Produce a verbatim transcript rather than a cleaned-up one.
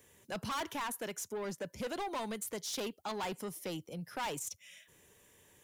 a podcast that explores the pivotal moments that shape a life of faith in Christ.